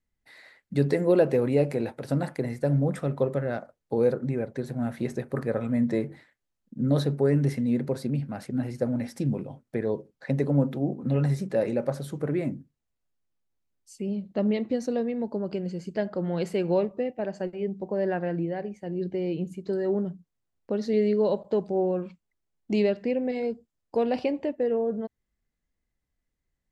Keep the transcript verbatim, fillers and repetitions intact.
Yo tengo la teoría que las personas que necesitan mucho alcohol para poder divertirse en una fiesta es porque realmente no se pueden desinhibir por sí mismas, y necesitan un estímulo, pero gente como tú no lo necesita y la pasa súper bien. Sí, también pienso lo mismo, como que necesitan como ese golpe para salir un poco de la realidad y salir de instinto de uno. Por eso yo digo, opto por divertirme con la gente, pero no